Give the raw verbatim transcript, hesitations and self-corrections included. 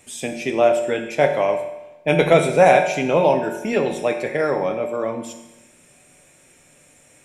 since she last read Chekhov, and because of that, she no longer feels like the heroine of her own story.